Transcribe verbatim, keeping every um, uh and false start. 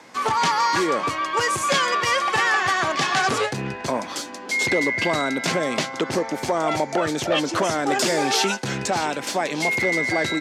Yeah. Uh, still applying the pain. The purple fire in my brain, this woman crying again. She tired of fighting, my feelings likely